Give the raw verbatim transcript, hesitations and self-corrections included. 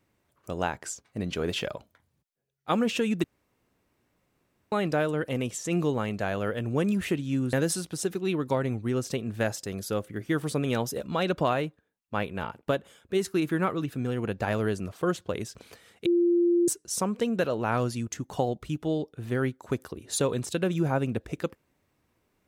relax, and enjoy the show. I'm going to show you the line dialer and a single line dialer and when you should use. Now this is specifically regarding real estate investing, so if you're here for something else, it might apply, might not. But basically, if you're not really familiar with what a dialer is in the first place, it's something that allows you to call people very quickly. So instead of you having to pick up